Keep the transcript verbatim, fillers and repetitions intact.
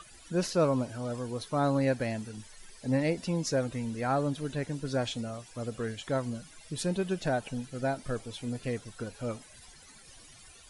This settlement, however, was finally abandoned, and in eighteen seventeen the islands were taken possession of by the British government, who sent a detachment for that purpose from the Cape of Good Hope.